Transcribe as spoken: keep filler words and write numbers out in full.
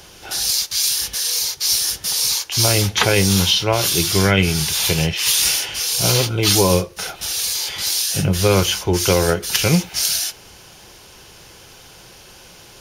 to maintain the slightly grained finish. I only work in a vertical direction.